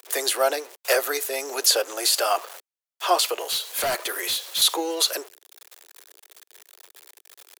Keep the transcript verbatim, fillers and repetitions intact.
things running, everything would suddenly stop. Hospitals, factories, schools, and